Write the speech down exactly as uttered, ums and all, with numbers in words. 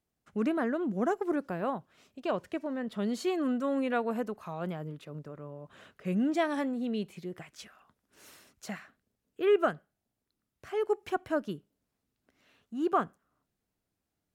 우리말로는 뭐라고 부를까요? 이게 어떻게 보면 전신 운동이라고 해도 과언이 아닐 정도로 굉장한 힘이 들어가죠. 자, 일 번 팔굽혀펴기, 이 번